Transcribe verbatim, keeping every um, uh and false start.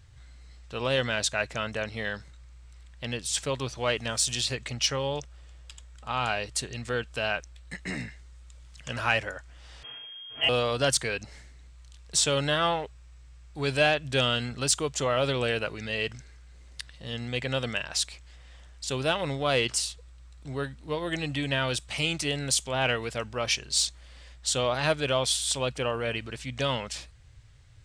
the layer mask icon down here, and it's filled with white now, so just hit Control I to invert that and hide her. So that's good. So now with that done, let's go up to our other layer that we made and make another mask. So with that one white, we're, what we're going to do now is paint in the splatter with our brushes. So I have it all selected already, but if you don't,